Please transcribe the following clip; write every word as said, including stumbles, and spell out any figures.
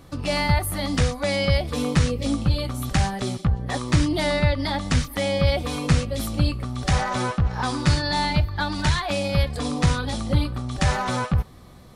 Gas in the red, can't even get started. Nothing heard, nothing said, can't even speak about it. I'm alive, I'm my head, don't wanna think about it.